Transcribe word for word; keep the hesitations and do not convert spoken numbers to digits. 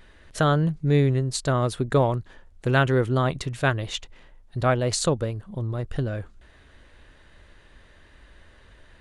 Sun, moon, and stars were gone, the ladder of light had vanished, and I lay sobbing on my pillow.